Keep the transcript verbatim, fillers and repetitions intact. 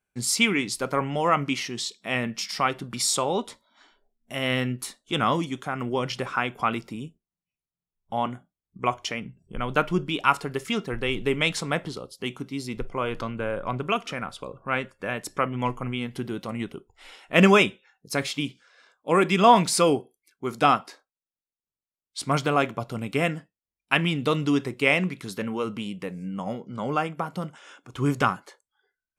series that are more ambitious and try to be sold, and you know, you can watch the high quality on blockchain. You know, that would be after the filter. They they make some episodes. They could easily deploy it on the on the blockchain as well, right? That's probably more convenient to do it on YouTube. Anyway, it's actually already long, so with that, smash the like button again. I mean, don't do it again because then will be the no no like button. But with that,